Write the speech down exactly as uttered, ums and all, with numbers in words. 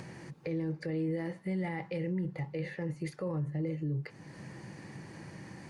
En la actualidad de la ermita es Francisco González Luque.